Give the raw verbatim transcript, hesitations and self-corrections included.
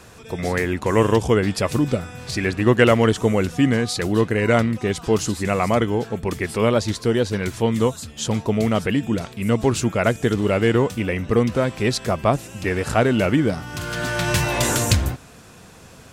como el color rojo de dicha fruta. Si les digo que el amor es como el cine, seguro creerán que es por su final amargo o porque todas las historias en el fondo son como una película y no por su carácter duradero y la impronta que es capaz de dejar en la vida.